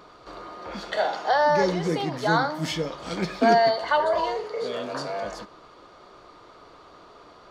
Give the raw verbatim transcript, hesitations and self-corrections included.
Uh, you seem young, but how old are you?